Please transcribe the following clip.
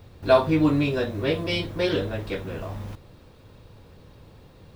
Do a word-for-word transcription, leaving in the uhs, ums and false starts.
แล้วพี่บุญมีเงินไม่ไม่ไม่เหลือเงินเก็บเลยหรอ